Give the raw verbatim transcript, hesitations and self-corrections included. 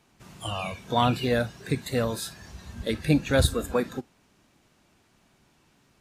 uh, blonde hair, pigtails, a pink dress with white polka